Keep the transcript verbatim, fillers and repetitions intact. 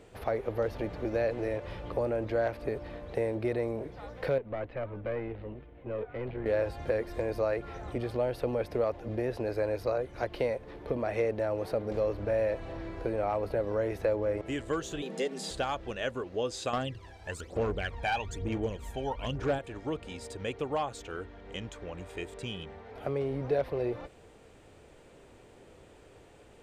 fight adversity through that, and then going undrafted, then getting cut by Tampa Bay from, you know, injury aspects, and it's like you just learn so much throughout the business, and it's like I can't put my head down when something goes bad, because, you know, I was never raised that way. The adversity didn't stop when Everett was signed, as the quarterback battled to be one of four undrafted rookies to make the roster in twenty fifteen. I mean, you definitely